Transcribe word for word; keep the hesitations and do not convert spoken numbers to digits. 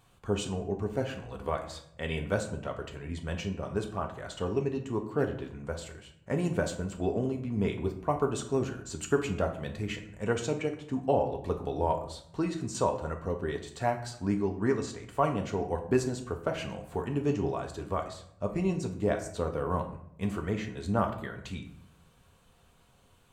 Personal or professional advice. Any investment opportunities mentioned on this podcast are limited to accredited investors. Any investments will only be made with proper disclosure, subscription documentation, and are subject to all applicable laws. Please consult an appropriate tax, legal, real estate, financial, or business professional for individualized advice. Opinions of guests are their own. Information is not guaranteed.